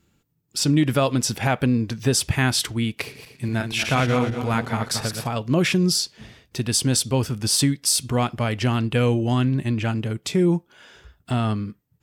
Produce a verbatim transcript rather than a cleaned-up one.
Some new developments have happened this past week in that Chicago Blackhawks have filed motions to dismiss both of the suits brought by John Doe one and John Doe two. Um,